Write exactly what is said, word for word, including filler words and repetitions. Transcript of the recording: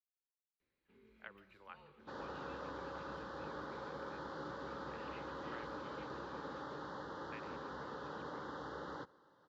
Aboriginal activists.